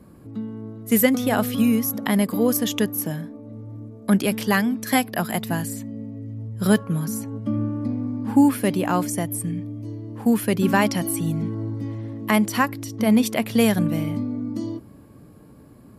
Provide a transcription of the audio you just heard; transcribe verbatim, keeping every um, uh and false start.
Sie sind hier auf Jüst eine große Stütze und ihr Klang trägt auch etwas: Rhythmus. Hufe, die aufsetzen, Hufe, die weiterziehen. Ein Takt, der nicht erklären will.